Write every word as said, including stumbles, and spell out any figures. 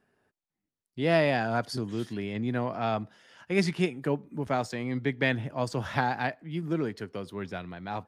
Yeah, yeah, absolutely. And you know, um, I guess you can't go without saying, and Big Ben also had I, you literally took those words out of my mouth.